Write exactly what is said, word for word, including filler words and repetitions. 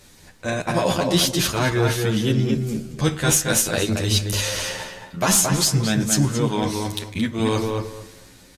Äh, aber auch an dich die Frage für jeden Podcast-Gast eigentlich. Was müssen meine Zuhörer über